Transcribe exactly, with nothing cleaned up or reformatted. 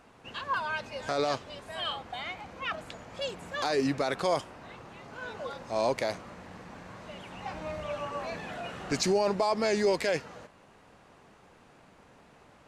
Oh, I just hello. So bad. Have some pizza. Hey, you by the car? Oh, okay. Did you want to buy, man? You okay?